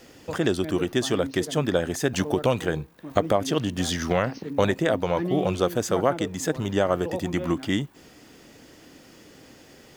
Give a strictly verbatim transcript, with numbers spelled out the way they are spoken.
Après les autorités sur la question de la recette du coton graine. À partir du dix-huit juin, on était à Bamako, on nous a fait savoir que dix-sept milliards avaient été débloqués.